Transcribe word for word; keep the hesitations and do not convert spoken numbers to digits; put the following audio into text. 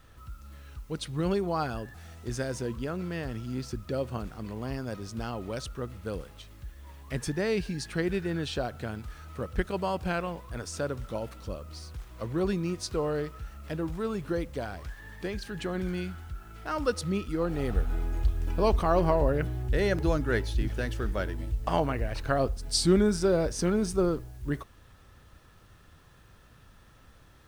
What's really wild is as a young man, he used to dove hunt on the land that is now Westbrook Village. And today he's traded in his shotgun for a pickleball paddle and a set of golf clubs. A really neat story and a really great guy. Thanks for joining me. Now let's meet your neighbor. Hello, Carl. How are you? Hey, I'm doing great, Steve. Thanks for inviting me. Oh my gosh, Carl. As soon as, uh, as soon as the rec-